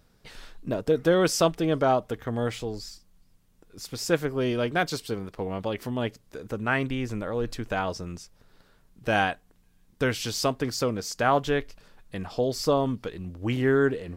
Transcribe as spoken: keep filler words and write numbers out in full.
No, there there was something about the commercials, specifically, like not just specifically the Pokemon, but like from like the, the nineties and the early two thousands, that there's just something so nostalgic and wholesome, but and weird and